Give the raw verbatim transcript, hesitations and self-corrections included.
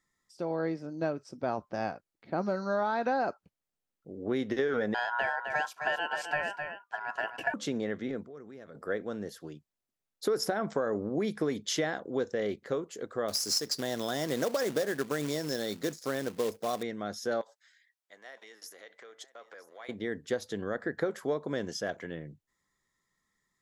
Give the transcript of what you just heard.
stories and notes about that coming right up. We do. And coaching interview. And boy, do we have a great one this week. So it's time for our weekly chat with a coach across the six-man land. And nobody better to bring in than a good friend of both Bobby and myself. And that is the head coach up at White Deer, Justin Rucker. Coach, welcome in this afternoon.